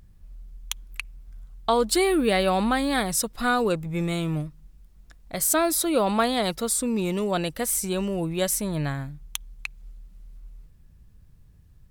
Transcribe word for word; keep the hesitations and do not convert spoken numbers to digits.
Algeria yɛ ɔman a ɛso paa wɔ abibiman mu. Ɛsan nso yɛ ɔman a ɛtɔ so mmienu wɔ ne kɛseyɛ mu wɔ wiase nyinaa.